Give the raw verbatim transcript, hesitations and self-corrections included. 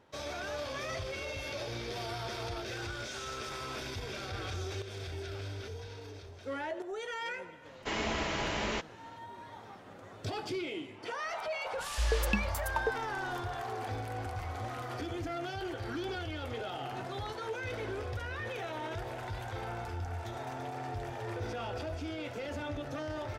Grand winner! 터키! 터키! congratulations! 금상은 루마니아입니다. For the world 루마니아. 자, 터키 대상부터